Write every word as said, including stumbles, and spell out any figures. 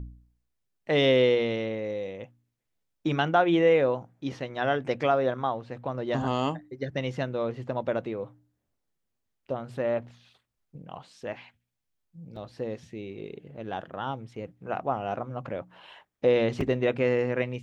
eh, y manda video y señala el teclado y el mouse, es cuando ya, Ajá. ya está iniciando el sistema operativo. Entonces, no sé. No sé si la RAM, si la- bueno, la RAM no creo. Eh, si tendría que reiniciar.